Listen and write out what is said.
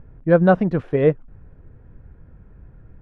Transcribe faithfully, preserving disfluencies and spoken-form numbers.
You have nothing to fear.